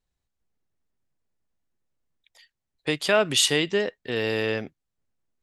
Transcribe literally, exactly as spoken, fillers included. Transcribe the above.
Peki abi şeyde